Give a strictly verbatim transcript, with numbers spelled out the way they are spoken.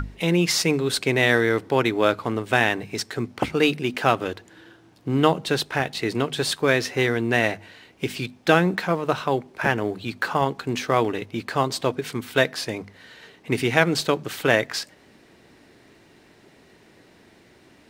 Any single skin area of bodywork on the van is completely covered, not just patches, not just squares here and there. If you don't cover the whole panel, you can't control it, you can't stop it from flexing. And if you haven't stopped the flex,